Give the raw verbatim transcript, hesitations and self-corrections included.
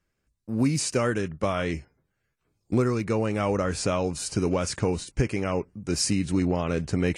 we started by literally going out ourselves to the West Coast, picking out the seeds we wanted to make